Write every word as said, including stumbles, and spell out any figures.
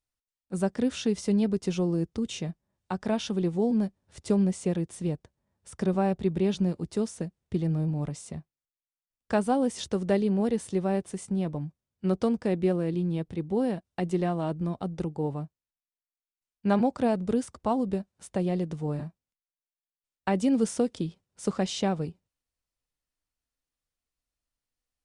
Закрывшие все небо тяжелые тучи окрашивали волны в темно-серый цвет, скрывая прибрежные утесы пеленой мороси. Казалось, что вдали море сливается с небом, но тонкая белая линия прибоя отделяла одно от другого. На мокрой от брызг палубе стояли двое. Один высокий, сухощавый,